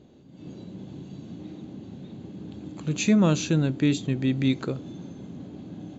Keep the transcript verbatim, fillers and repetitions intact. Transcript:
включи машина песню бибика